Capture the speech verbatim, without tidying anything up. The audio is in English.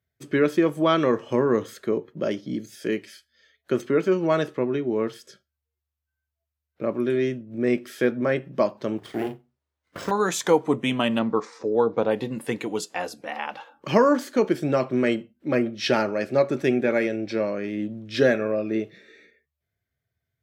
Conspiracy of One or Horoscope by Eve six. Conspiracy of One is probably worst. Probably makes it my bottom three. Horoscope would be my number four, but I didn't think it was as bad. Horoscope is not my, my genre. It's not the thing that I enjoy generally.